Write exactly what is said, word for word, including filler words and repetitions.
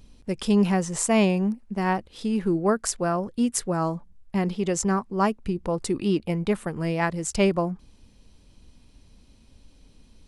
The king has a saying that he who works well eats well, and he does not like people to eat indifferently at his table.